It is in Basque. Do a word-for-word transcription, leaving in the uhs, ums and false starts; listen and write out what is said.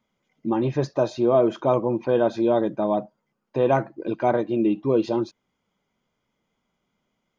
Manifestazioa Euskal Konfederazioak eta Baterak elkarrekin deitua izan zen.